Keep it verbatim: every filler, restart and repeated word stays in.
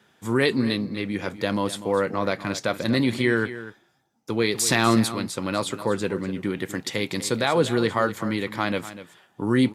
written and maybe you have demos for it and all that kind of stuff. And then you hear the way it sounds when someone else records it or when you do a different take. And so that was really hard for me to kind of re